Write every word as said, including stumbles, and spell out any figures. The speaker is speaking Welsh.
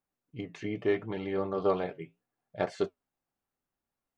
i dri deg miliwn o ddoleri ers y